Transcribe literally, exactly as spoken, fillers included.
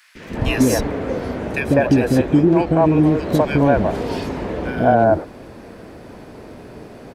Yes, yeah. definitely. definitely. No problem whatsoever. Uh,